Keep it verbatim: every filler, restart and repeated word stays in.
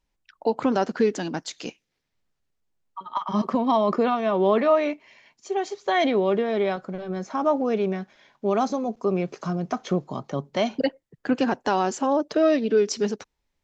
어, 그럼 나도 그 일정에 맞출게. 아, 아, 고마워. 그러면 월요일, 칠월 십사일이 월요일이야. 그러면 사 박 오 일이면 월화수목금 이렇게 가면 딱 좋을 것 같아. 어때? 그래. 그렇게 갔다 와서 토요일, 일요일 집에서